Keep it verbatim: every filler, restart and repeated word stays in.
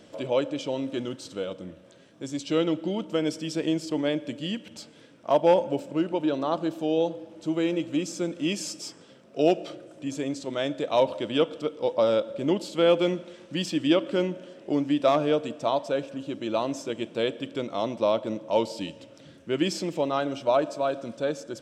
die heute schon genutzt werden. Es ist schön und gut, wenn es diese Instrumente gibt, aber worüber wir nach wie vor zu wenig wissen, ist, ob diese Instrumente auch gewirkt, äh, genutzt werden, wie sie wirken und wie daher die tatsächliche Bilanz der getätigten Anlagen aussieht. Wir wissen von einem schweizweiten Test des